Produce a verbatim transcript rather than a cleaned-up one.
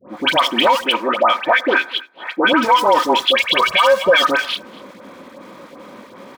You can talk to your children about techniques. The New Yorker will stick to a science therapist